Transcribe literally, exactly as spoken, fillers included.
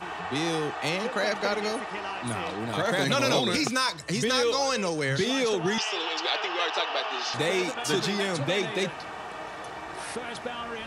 Bill and Kraft gotta go? No, we're not. Kraft no, no, no. Owner. He's not. He's Bill, not going nowhere. Bill recently. I think we already talked about this. They, the G M, they, they. First boundary.